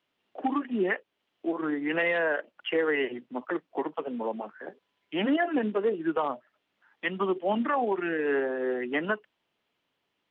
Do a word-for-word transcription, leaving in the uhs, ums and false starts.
குறுகிய ஒரு இணைய சேவையை மக்களுக்கு கொடுப்பதன் மூலமாக இணையம் என்பது இதுதான் என்பது போன்ற ஒரு எண்ணத்தை